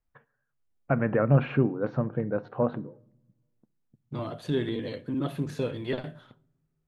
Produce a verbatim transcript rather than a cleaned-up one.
I mean, they are not sure that's something that's possible. No, absolutely, yeah, but nothing's certain yet.